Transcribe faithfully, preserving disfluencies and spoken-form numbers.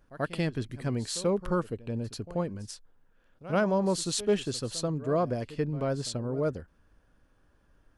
Our camp is becoming so perfect in its appointments that I am almost suspicious of some drawback hidden by the summer weather.